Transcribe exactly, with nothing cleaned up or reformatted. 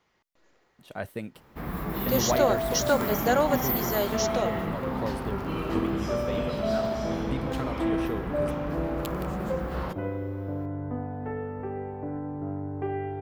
I think Ты что? Ты что, блядь, здороваться нельзя или что?